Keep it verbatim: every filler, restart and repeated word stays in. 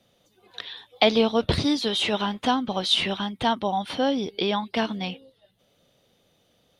Elle est reprise sur un timbre sur un timbre en feuille et en carnet.